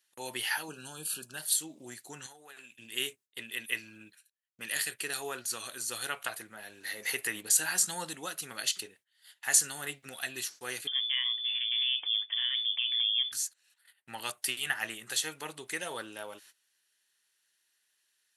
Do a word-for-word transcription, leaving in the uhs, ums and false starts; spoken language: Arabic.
هو بيحاول إن هو يفرض نَفْسه ويكون هو ال الإيه، ال ال ال من الآخر كده هو الظاه الظاهرة بتاعة الم ال الحتّة دي، بس أنا حاسس إن هو دلوقتي ما بقاش كده، حاسس إن هو نجمه قَل شوية في مغطيين عليه، أنت شايف برضه كده والّا والّا